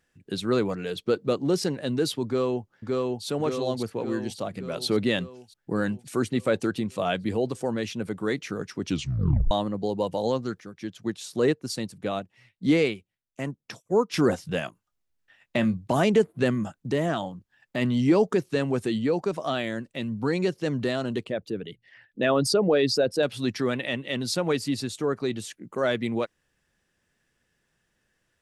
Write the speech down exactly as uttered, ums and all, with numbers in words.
is really what it is. But but listen, and this will go go so much go, along with what go, we were just talking go, about. So again, go, we're in First Nephi thirteen five. Behold the formation of a great church, which is abominable above all other churches, which slayeth the saints of God, yea, and tortureth them, and bindeth them down, and yoketh them with a yoke of iron, and bringeth them down into captivity. Now, in some ways, that's absolutely true. And, and, and in some ways, he's historically describing what